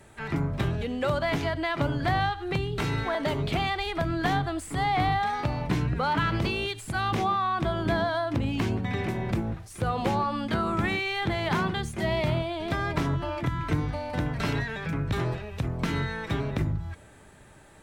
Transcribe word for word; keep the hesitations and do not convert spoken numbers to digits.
You know they could never love me when they can't even love themselves. But I need someone to love me, someone to really understand.